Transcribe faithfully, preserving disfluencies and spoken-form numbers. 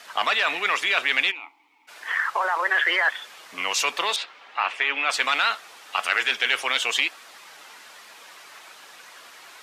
Amaya, muy buenos días, bienvenida. Hola, buenos días. Nosotros, hace una semana, a través del teléfono, eso sí,